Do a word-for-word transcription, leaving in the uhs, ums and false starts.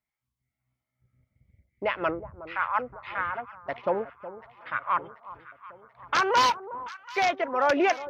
nè mình thả on thả đó để chống thả on ăn đó kê chân vào rồi liên